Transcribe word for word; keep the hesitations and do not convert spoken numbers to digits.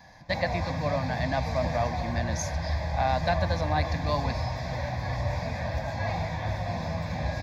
Tecatito Corona and up front Raul Jimenez. Uh, Tata doesn't like to go with